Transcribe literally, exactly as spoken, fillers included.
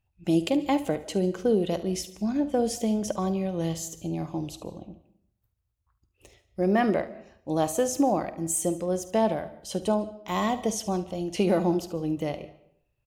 Make an effort to include at least one of those things on your list in your homeschooling. Remember, less is more and simple is better, so don't add this one thing to your homeschooling day.